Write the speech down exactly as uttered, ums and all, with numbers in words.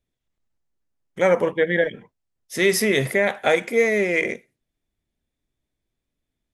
Claro, porque mira, sí, sí, es que hay que